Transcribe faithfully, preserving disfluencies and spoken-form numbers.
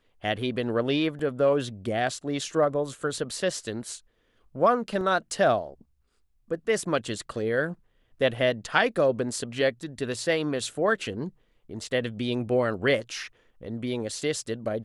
Had he been relieved of those ghastly struggles for subsistence, one cannot tell, but this much is clear, that had Tycho been subjected to the same misfortune, instead of being born rich and being assisted by